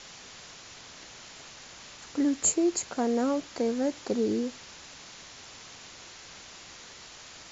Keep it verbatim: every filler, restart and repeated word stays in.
включить канал тв три